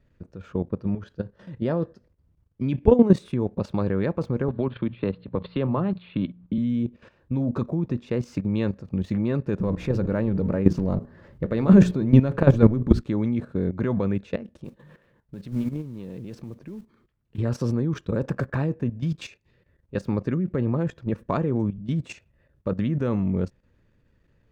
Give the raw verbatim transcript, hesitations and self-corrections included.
Это шоу, потому что я вот не полностью его посмотрел, я посмотрел большую часть, типа все матчи и, ну, какую-то часть сегментов. Ну, сегменты — это вообще за гранью добра и зла. Я понимаю, что не на каждом выпуске у них э, грёбаные чайки, но тем не менее, я смотрю, я осознаю, что это какая-то дичь. Я смотрю и понимаю, что мне впаривают дичь под видом э,